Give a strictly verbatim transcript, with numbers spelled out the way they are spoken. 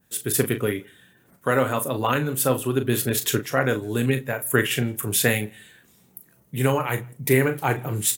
specifically Pareto Health, align themselves with a business to try to limit that friction from saying, you know what, I damn it, I, I'm